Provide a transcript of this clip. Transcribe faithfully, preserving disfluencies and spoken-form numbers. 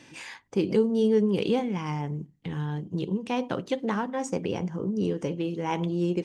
Thì đương nhiên Linh nghĩ á là, ờ, những cái tổ chức đó nó sẽ bị ảnh hưởng nhiều, tại vì làm gì được